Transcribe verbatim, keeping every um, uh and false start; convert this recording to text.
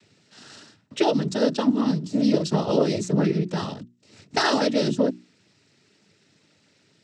这么这个状况，其实有时候偶尔也是会遇到。但我会觉得说，